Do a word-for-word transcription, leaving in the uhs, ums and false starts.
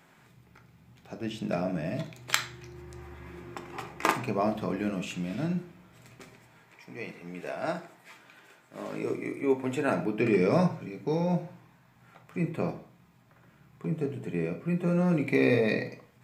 받으신 다음에 이렇게 마운트에 올려놓으시면은 충전이 됩니다. 어, 요, 요, 요 본체는 못 드려요. 그리고 프린터 프린터도 드려요. 프린터는 이렇게